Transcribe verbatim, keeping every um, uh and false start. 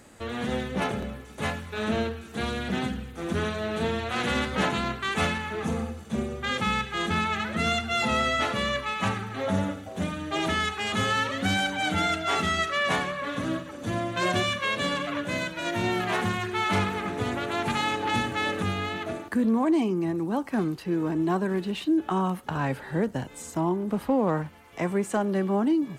Good morning and welcome to another edition of I've Heard That Song Before. Every Sunday morning